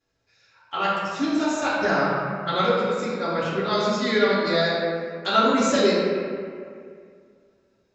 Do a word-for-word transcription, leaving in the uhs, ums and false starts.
And I, as soon as I sat down, and I looked at the seat number, she went, "Oh, is this you?" And I went, "Yeah." And I'd already said it